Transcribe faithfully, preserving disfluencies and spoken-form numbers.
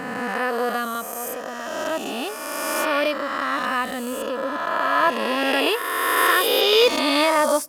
गोदाममा पसेका झरेको काठबाट निस्केको धुँधली आँसी धुँधेरा जस्तो